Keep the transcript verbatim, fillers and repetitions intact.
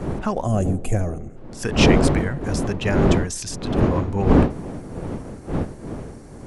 "How are you, Karen?" said Shakespeare, as the janitor assisted him on board.